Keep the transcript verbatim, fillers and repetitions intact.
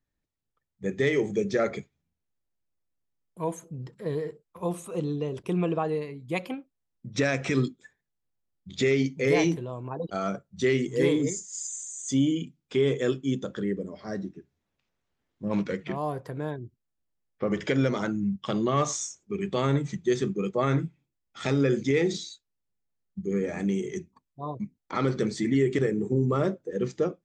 The day of the jackal. اوف آه، اوف ال- الكلمة اللي بعد جاكن jackal. J A جاكل اه معلش آه J A جي C K L E تقريبا او حاجه كده، ما متاكد. اه تمام. فبيتكلم عن قناص بريطاني في الجيش البريطاني، خلى الجيش ب- يعني اه عمل تمثيليه كده انه هو مات، عرفتها،